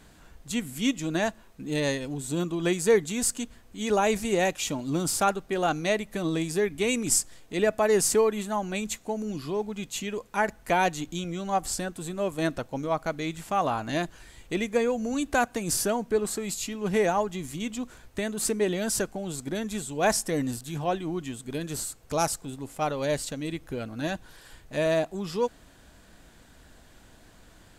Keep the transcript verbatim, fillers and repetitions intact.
de vídeo, né, é, usando Laserdisc e live action, lançado pela American Laser Games. Ele apareceu originalmente como um jogo de tiro arcade em mil novecentos e noventa, como eu acabei de falar, né? Ele ganhou muita atenção pelo seu estilo real de vídeo, tendo semelhança com os grandes westerns de Hollywood, os grandes clássicos do faroeste americano, né? É, o jogo